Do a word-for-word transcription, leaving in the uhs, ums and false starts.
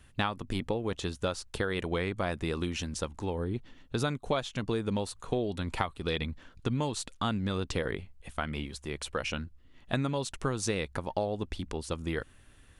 Now the people, which is thus carried away by the illusions of glory, is unquestionably the most cold and calculating, the most unmilitary, if I may use the expression, and the most prosaic of all the peoples of the earth.